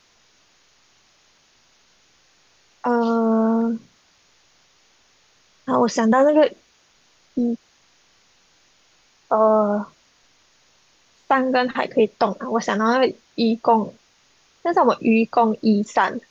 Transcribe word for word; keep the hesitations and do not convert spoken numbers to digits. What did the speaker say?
呃，啊，我想到那个一呃三个人还可以动啊，我想到那个愚公，那什么愚公移山，